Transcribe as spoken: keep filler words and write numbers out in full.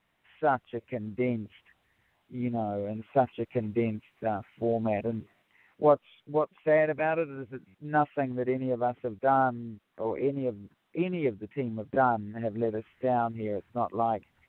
such a condensed, you know, in such a condensed uh, format. And what's what's sad about it is it's nothing that any of us have done or any of any of the team have done have let us down here. It's not like